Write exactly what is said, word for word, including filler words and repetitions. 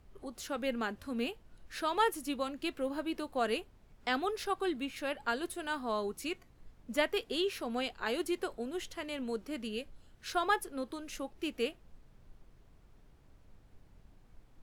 উৎসবের মাধ্যমে সমাজ জীবনকে প্রভাবিত করে এমন সকল বিষয়ের আলোচনা হওয়া উচিত, যাতে এই সময়ে আয়োজিত অনুষ্ঠানের মধ্যে দিয়ে সমাজ নতুন শক্তিতে